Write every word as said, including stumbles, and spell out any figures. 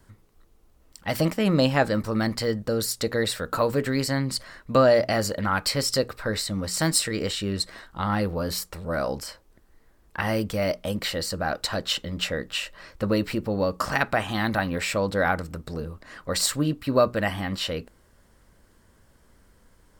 I think they may have implemented those stickers for COVID reasons, but as an autistic person with sensory issues, I was thrilled. I get anxious about touch in church, the way people will clap a hand on your shoulder out of the blue, or sweep you up in a handshake.